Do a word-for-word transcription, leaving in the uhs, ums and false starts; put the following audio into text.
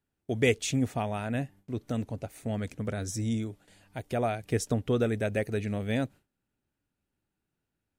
o Betinho falar, né? Lutando contra a fome aqui no Brasil, aquela questão toda ali da década de noventa.